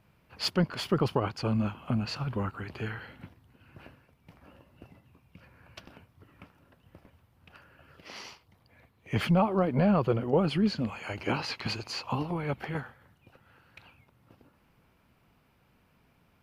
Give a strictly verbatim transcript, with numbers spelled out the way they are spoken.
Sprinkle, sprinkle spots on the on the sidewalk right there. If not right now, then it was recently, I guess, because it's all the way up here.